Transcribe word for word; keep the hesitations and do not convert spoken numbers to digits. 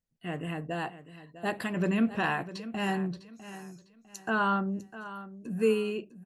had had that that kind of an impact. And um, the